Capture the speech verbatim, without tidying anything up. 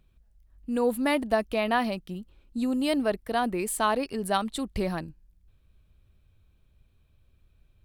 Novamed ਦਾ ਕਹਿਣਾ ਹੈ ਕਿ ਯੂਨੀਅਨ ਵਰਕਰਾਂ ਦੇ ਸਾਰੇ ਇਲਜ਼ਾਮ ਝੂਠੇ ਹਨ।